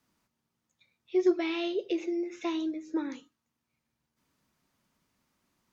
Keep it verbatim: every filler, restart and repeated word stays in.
His way isn't the same as mine.